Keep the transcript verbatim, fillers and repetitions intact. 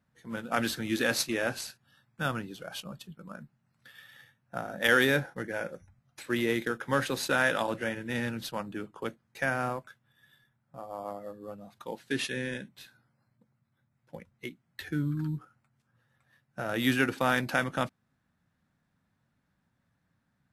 I'm just going to use S C S. No, I'm going to use rational. I changed my mind. Uh, area, we're got a three acre commercial site, all draining in. I just want to do a quick calc. Uh, runoff coefficient, zero point eight two. Uh, user defined time of confirmation.